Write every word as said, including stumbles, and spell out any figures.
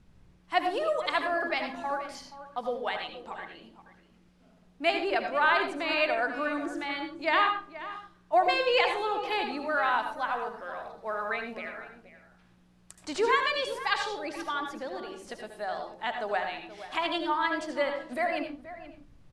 Have you ever been part of a wedding party? Maybe a bridesmaid or a groomsman, yeah? Or maybe as a little kid you were a flower girl or a ring bearer. Did you have any special responsibilities to fulfill at the wedding? Hanging on to the very